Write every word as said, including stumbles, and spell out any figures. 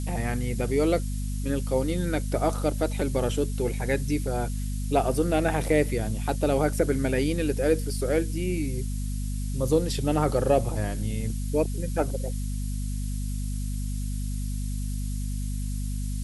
يعني ده بيقول لك من القوانين انك تأخر فتح الباراشوت والحاجات دي، فلا اظن انا هخاف يعني، حتى لو هكسب الملايين اللي اتقالت في السؤال دي ما اظنش ان انا هجربها يعني. برضه ان انت هتجربها.